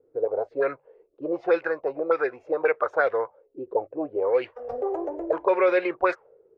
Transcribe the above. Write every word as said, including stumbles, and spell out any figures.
celebración que inició el treinta y uno de diciembre pasado y concluye hoy. El cobro del impuesto